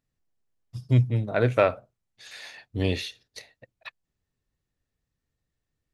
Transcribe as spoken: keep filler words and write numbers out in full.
عارفها. ماشي.